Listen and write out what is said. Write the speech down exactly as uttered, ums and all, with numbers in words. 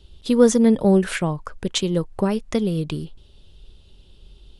He was in an old frock, but she looked quite the lady.